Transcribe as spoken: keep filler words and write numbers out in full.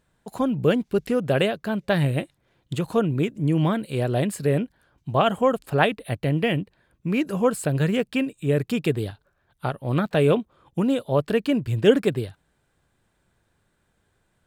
ᱛᱚᱠᱷᱚᱱ ᱵᱟᱹᱧ ᱯᱟᱹᱛᱭᱟᱹᱣ ᱫᱟᱲᱮᱭᱟᱜ ᱠᱟᱱ ᱛᱟᱦᱮᱸ ᱡᱚᱠᱷᱚᱱ ᱢᱤᱫ ᱧᱩᱢᱟᱱ ᱮᱭᱟᱨᱞᱟᱭᱮᱱᱥ ᱨᱮᱱ ᱵᱟᱨ ᱦᱚᱲ ᱯᱷᱞᱟᱭᱤᱴ ᱮᱴᱮᱱᱰᱮᱱᱴ ᱢᱤᱫ ᱦᱚᱲ ᱥᱟᱸᱜᱷᱟᱨᱤᱭᱟᱹ ᱠᱤᱱ ᱤᱭᱟᱹᱨᱠᱤ ᱠᱮᱫᱮᱭᱟ ᱟᱨ ᱚᱱᱟ ᱛᱟᱭᱚᱢ ᱩᱱᱤ ᱚᱛ ᱨᱮᱠᱤᱱ ᱵᱷᱤᱸᱫᱟᱹᱲ ᱠᱮᱫᱮᱭᱟ ᱾